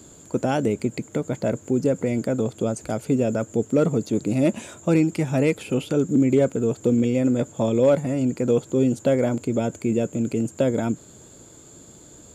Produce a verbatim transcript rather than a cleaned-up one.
बता दें कि टिकटॉक स्टार पूजा प्रियंका दोस्तों आज काफ़ी ज़्यादा पॉपुलर हो चुकी हैं और इनके हर एक सोशल मीडिया पे दोस्तों मिलियन में फॉलोअर हैं। इनके दोस्तों इंस्टाग्राम की बात की जाए तो इनके इंस्टाग्राम